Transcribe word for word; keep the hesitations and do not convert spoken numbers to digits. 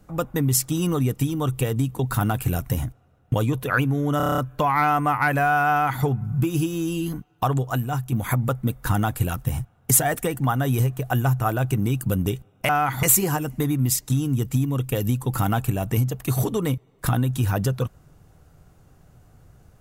मोहब्बत में मिस्कीन और यतीम और कैदी को खाना खिलाते हैं। वयुतइमून अत्तआम अला हुब्बिही, और वो अल्लाह की मोहब्बत में खाना खिलाते हैं। इस आयत का एक माना यह है कि अल्लाह ताला के नेक बंदे ऐसी हालत में भी मिस्कीन, यतीम और कैदी को खाना खिलाते हैं जबकि खुद उन्हें खाने की हाजत और